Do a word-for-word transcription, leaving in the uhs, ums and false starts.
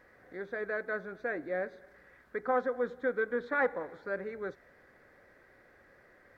You say that doesn't say, yes, because it was to the disciples that he was